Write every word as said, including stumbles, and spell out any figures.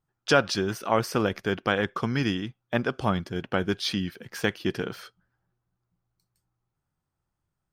Judges are selected by a committee and appointed by the Chief Executive.